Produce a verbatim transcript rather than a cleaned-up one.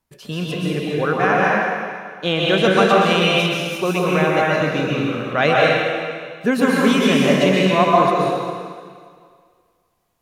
teams that need a quarterback, and there's a bunch of names floating around that could be rumored, right? There's a reason that Jimmy Garoppolo